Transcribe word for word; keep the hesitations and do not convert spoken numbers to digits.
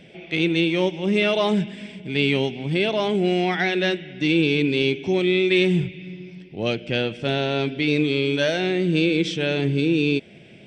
ليظهره, ليظهره على الدين كله وكفى بالله شهيدا.